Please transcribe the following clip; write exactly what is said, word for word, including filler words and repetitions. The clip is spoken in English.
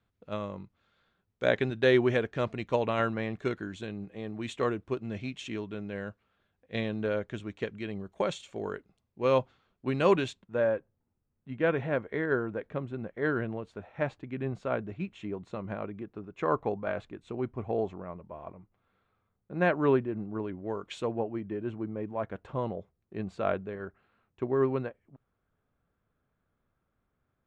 Um, back in the day, we had a company called Iron Man Cookers, and, and we started putting the heat shield in there, and because uh, we kept getting requests for it. Well, we noticed that you got to have air that comes in the air inlets that has to get inside the heat shield somehow to get to the charcoal basket, so we put holes around the bottom. And that really didn't really work. So what we did is we made like a tunnel inside there to where when the